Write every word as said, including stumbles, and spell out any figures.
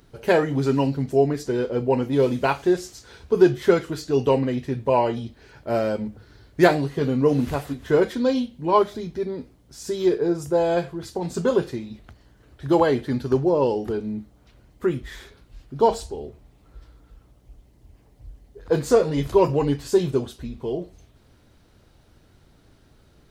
Carey was a nonconformist, uh, one of the early Baptists, but the church was still dominated by um, the Anglican and Roman Catholic Church, and they largely didn't see it as their responsibility to go out into the world and preach the gospel. And certainly if God wanted to save those people,